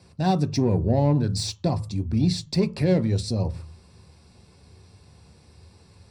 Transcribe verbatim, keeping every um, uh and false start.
Now that you are warmed and stuffed, you beast, take care of yourself.